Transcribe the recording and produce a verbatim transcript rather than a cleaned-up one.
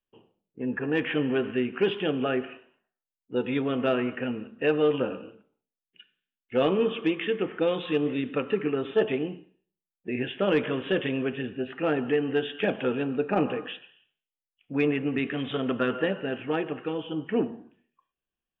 in connection with the Christian life that you and I can ever learn. John speaks it, of course, in the particular setting, the historical setting which is described in this chapter, in the context. We needn't be concerned about that. That's right, of course, and true.